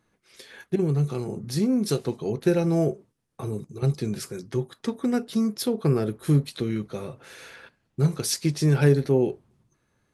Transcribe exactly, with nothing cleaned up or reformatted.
でもなんかあの、神社とかお寺の、あの、なんていうんですかね、独特な緊張感のある空気というか、なんか敷地に入ると、